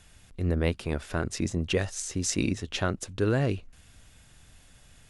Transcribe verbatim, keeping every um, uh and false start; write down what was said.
In the making of fancies and jests he sees a chance of delay.